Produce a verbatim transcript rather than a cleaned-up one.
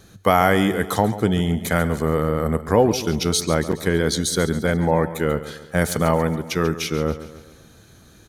by accompanying kind of a, an approach than just like, okay, as you said in Denmark, uh, half an hour in the church, uh,